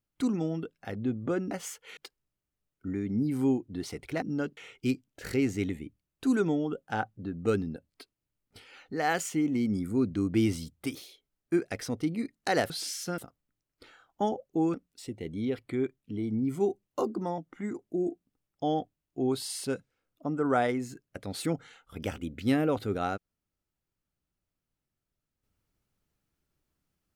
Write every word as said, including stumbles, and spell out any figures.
tout le monde a de bonnes classes. Le niveau de cette classe note est très élevé. Tout le monde a de bonnes notes. Là, c'est les niveaux d'obésité. E accent aigu à la fin. En haut, c'est-à-dire que les niveaux augmentent plus haut, en hausse, on the rise. Attention, regardez bien l'orthographe.